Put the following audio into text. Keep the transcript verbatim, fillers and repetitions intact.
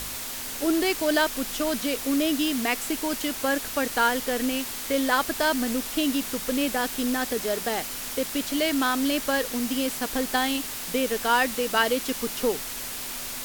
उं'दे कोला पुच्छो जे उ'नें गी मैक्सिको च परख पड़ताल करने ते लापता मनुक्खें गी तुप्पने दा किन्ना तजरबा ऐ ते पिछले मामलें पर उं'दियें सफलताएं दे रिकार्ड दे बारे च पुच्छो।